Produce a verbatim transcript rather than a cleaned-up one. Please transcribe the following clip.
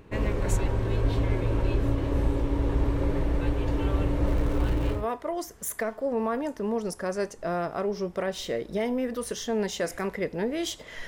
Вопрос, с какого момента можно сказать оружию «прощай». Я имею в виду совершенно сейчас конкретную вещь.